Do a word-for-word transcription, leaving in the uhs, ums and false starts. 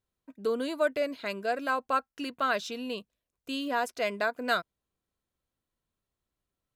दोनूय वटेन हँगर लावपाक क्लिपां आशिल्लीं, तीं ह्या स्टँडाक ना.